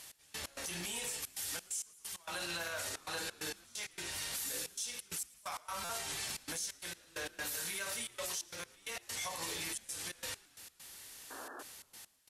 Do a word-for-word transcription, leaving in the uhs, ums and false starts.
تلميذ ما نشوفش على على المشاكل المشاكل بصفه عامه، مشاكل الرياضيه والشبابيه بحكم اللي